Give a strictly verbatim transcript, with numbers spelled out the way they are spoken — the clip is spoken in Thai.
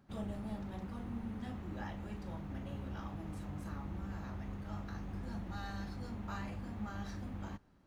ตัวเนื้องานมันก็น่าเบื่อด้วยตัวมันเองอยู่แล้วมันซ้ำๆมากมันก็อ่านเครื่องมาเครื่องไปเครื่องมาเครื่องไป